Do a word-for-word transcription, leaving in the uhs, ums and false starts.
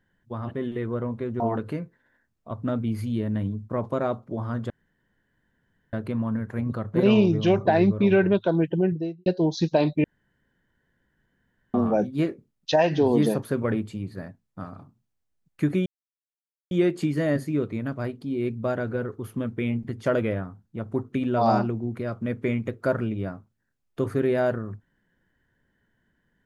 वहाँ पे लेबरों के जोड़ हाँ। के अपना बिजी है, नहीं प्रॉपर आप वहाँ जा, जाके मॉनिटरिंग करते नहीं, रहोगे जो उनको टाइम लेबरों पीरियड को। में कमिटमेंट दे दिया तो उसी टाइम पीरियड हाँ दूंगा, ये चाहे जो हो ये जाए। सबसे बड़ी चीज़ है। हाँ क्योंकि ये चीज़ें ऐसी होती है ना भाई कि एक बार अगर उसमें पेंट चढ़ गया या पुट्टी लगा हाँ। लुगू के आपने पेंट कर लिया, तो फिर यार